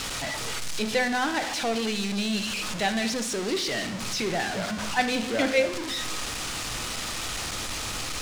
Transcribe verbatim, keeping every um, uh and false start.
if they're not totally unique, then there's a solution to them. Yeah. I mean, yeah. right?